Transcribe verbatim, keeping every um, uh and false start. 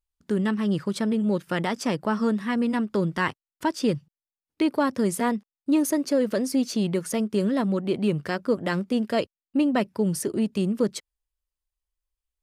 từ năm hai nghìn không trăm lẻ một và đã trải qua hơn hai mươi năm tồn tại, phát triển. Tuy qua thời gian, nhưng sân chơi vẫn duy trì được danh tiếng là một địa điểm cá cược đáng tin cậy, minh bạch cùng sự uy tín vượt trội.